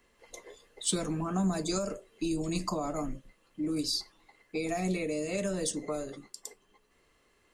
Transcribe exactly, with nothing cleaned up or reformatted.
Su hermano mayor y único varón, Luis, era el heredero de su padre.